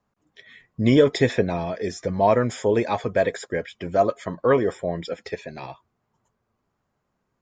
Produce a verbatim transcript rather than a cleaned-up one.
Neo-Tifinagh is the modern fully alphabetic script developed from earlier forms of Tifinagh.